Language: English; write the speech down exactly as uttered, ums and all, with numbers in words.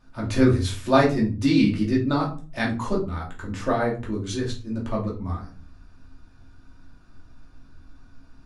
Until his flight, indeed, he did not and could not contrive to exist in the public mind.